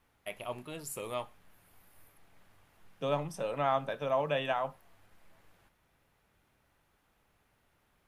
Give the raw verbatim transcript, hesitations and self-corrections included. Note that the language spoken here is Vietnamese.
Thì ông có sướng không? Tôi không sướng đâu, tại tôi đâu có đi đâu.